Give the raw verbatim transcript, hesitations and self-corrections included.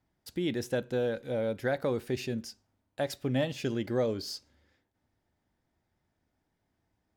speed is that the uh, drag coefficient exponentially grows.